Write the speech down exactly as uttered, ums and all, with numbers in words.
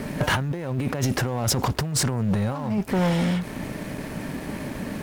담배 연기까지 들어와서 고통스러운데요. 아이고.